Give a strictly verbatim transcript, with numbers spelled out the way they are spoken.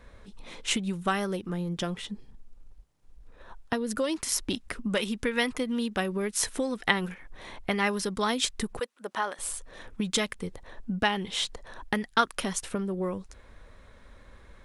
should you violate my injunction." I was going to speak, but he prevented me by words full of anger, and I was obliged to quit the palace, rejected, banished, an outcast from the world.